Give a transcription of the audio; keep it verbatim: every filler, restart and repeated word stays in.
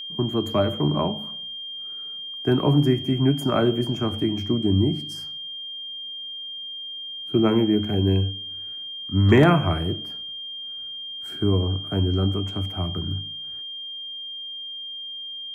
und Verzweiflung auch. Denn offensichtlich nützen alle wissenschaftlichen Studien nichts, solange wir keine Mehrheit für eine Landwirtschaft haben,